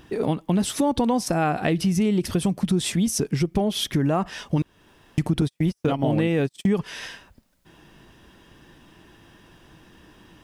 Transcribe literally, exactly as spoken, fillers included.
On, on a souvent tendance à, à utiliser l'expression couteau suisse. Je pense que là, on est du couteau suisse. Clairement, on oui. est sur